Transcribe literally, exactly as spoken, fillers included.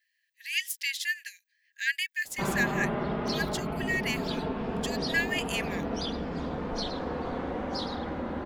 Rail station ᱫᱚ ᱟᱰᱮᱯᱟᱥᱮ ᱥᱟᱦᱟᱨ ᱯᱚᱧᱪᱚᱠᱩᱞᱟ ᱨᱮᱦᱚᱸ ᱡᱚᱛᱱᱟᱣᱮ ᱮᱢᱟ ᱾